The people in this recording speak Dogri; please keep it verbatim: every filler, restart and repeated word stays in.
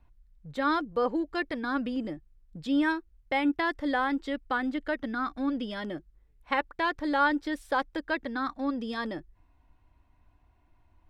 जां बहु घटनां बी न जि'यां पेंटाथलान च पंज घटनां होंदियां न, हेप्टाथलान च सत्त घटनां होंदियां न।